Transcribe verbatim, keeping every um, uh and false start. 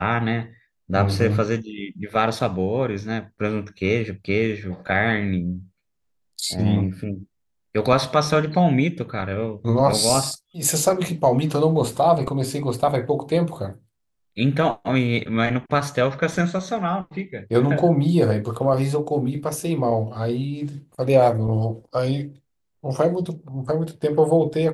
né? Dá para você Uhum. fazer de, de vários sabores, né? Presunto, queijo, queijo, carne, é, Sim. enfim. Eu gosto de pastel de palmito, cara. Eu, eu gosto. Nossa. E você sabe que palmito eu não gostava e comecei a gostar faz pouco tempo, cara? Então, e- mas no pastel fica sensacional, fica. Eu não comia, velho, porque uma vez eu comi e passei mal. Aí falei, ah, não, aí não faz muito, não faz muito tempo eu voltei a